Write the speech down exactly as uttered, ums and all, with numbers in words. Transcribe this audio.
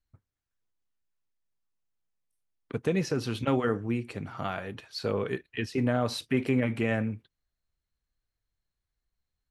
But then he says there's nowhere we can hide. So i- is he now speaking again?